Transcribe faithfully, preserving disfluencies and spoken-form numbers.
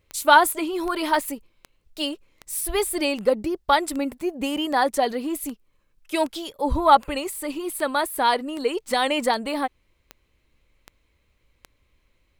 ਵਿਸ਼ਵਾਸ ਨਹੀਂ ਹੋ ਰਿਹਾ ਸੀ ਕੀ ਸਵਿਸ ਰੇਲਗੱਡੀ ਪੰਜ ਮਿੰਟ ਦੀ ਦੇਰੀ ਨਾਲ ਚੱਲ ਰਹੀ ਸੀ ਕਿਉਂਕਿ ਉਹ ਆਪਣੇ ਸਹੀ ਸਮਾਂ ਸਾਰਣੀ ਲਈ ਜਾਣੇ ਜਾਂਦੇ ਹਨ।